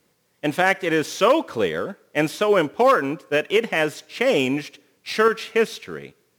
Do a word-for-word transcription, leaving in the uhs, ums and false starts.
In fact, it is so clear and so important that it has changed church history.